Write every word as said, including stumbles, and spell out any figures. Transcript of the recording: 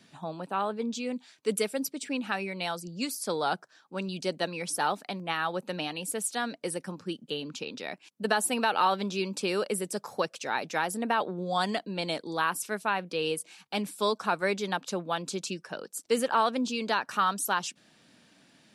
home with Olive and June, the difference between how your nails used to look when you did them yourself and now with the Mani system is a complete game changer. The best thing about Olive and June too is it's a quick dry. Dries in about one minute, lasts for five days, and full coverage in up to one to two coats. Visit olive and june dot com slash